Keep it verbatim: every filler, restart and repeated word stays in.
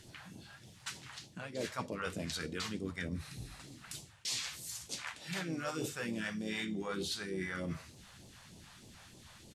I got a couple other things I did. Let me go get them. And another thing I made was a um,